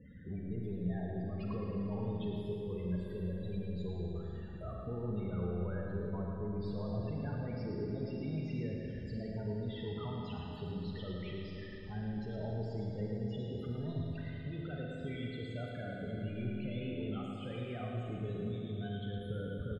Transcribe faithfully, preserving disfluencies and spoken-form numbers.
living now with much greater knowledge of football in the Philippines or uh, Borneo or wherever it might be. So I think that makes it, it makes it easier to make that initial contact for these coaches, and uh, obviously they then take it from there. You've got experience yourself, Gareth, in the U K, in Australia, obviously the media manager for Pro